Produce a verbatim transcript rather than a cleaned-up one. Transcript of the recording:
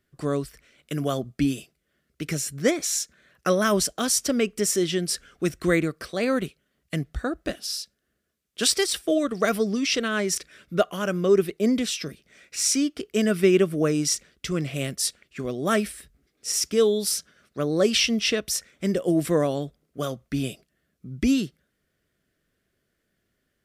growth, and well-being, because this allows us to make decisions with greater clarity and purpose. Just as Ford revolutionized the automotive industry, seek innovative ways to enhance your life, skills, relationships, and overall well-being. B.